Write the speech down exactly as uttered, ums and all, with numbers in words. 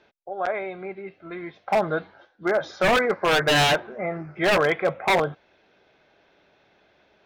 Ole immediately responded, "We're sorry for that," and Jarek apologized.